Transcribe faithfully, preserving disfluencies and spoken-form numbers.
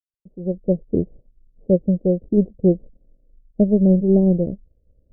of justice, searching for a fugitive, ever made a ladder,